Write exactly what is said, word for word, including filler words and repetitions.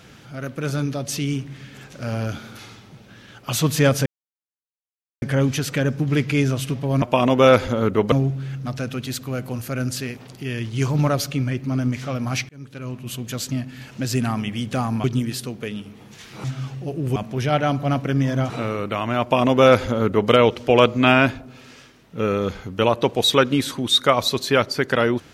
reprezentací eh, asociace krajů České republiky, zastupovanou pánové dobrou na této tiskové konferenci jihomoravským hejtmanem Michalem Haškem, kterého tu současně mezi námi vítám. Hodní vystoupení. O úvod a požádám pana premiéra. Dámy a pánové, dobré odpoledne. Byla to poslední schůzka Asociace krajů.